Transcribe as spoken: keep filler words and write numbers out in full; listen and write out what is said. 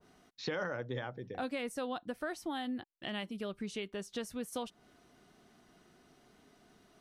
Sure, I'd be happy to. Okay, so what, the first one, and I think you'll appreciate this, just with social